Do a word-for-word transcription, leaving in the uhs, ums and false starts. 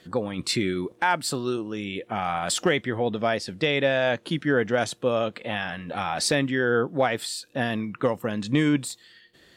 going to absolutely uh, scrape your whole device of data, keep your address book, and uh, send your wife's and girlfriend's nudes